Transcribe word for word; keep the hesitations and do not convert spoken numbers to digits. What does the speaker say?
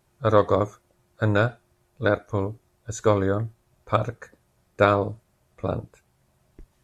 Yr Ogof, Yna, Lerpwl, Ysgolion, Parc, Dal, Plant.